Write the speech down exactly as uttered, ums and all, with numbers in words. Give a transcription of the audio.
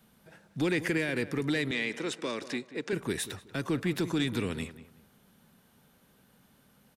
Vuole creare problemi ai trasporti e per questo ha colpito con i droni.